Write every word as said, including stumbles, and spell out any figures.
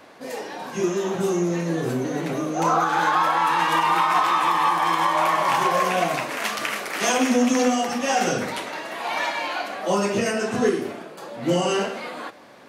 Now we're going to do it all together. On the count of three. One.